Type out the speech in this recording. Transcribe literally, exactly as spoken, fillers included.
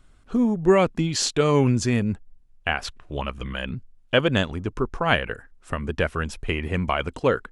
"Who brought these stones in?" asked one of the men, evidently the proprietor, from the deference paid him by the clerk.